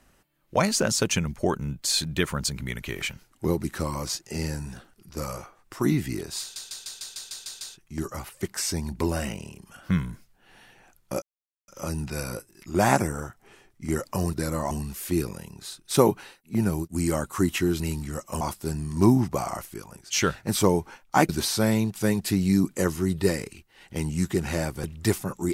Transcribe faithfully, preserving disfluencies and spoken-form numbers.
Why is that such an important difference in communication? Well, because in the previous, you're affixing blame. Hmm. Uh, in the latter, your own that are own feelings. So, you know, we are creatures, meaning you're often moved by our feelings. Sure. And so I do the same thing to you every day, and you can have a different reaction.